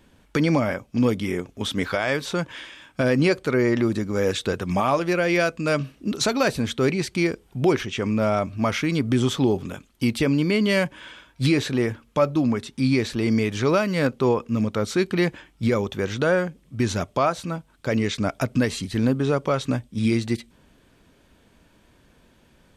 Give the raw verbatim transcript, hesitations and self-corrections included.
Понимаю, многие усмехаются. Некоторые люди говорят, что это маловероятно. Согласен, что риски больше, чем на машине, безусловно. И тем не менее, если подумать и если иметь желание, то на мотоцикле, я утверждаю, безопасно, конечно, относительно безопасно ездить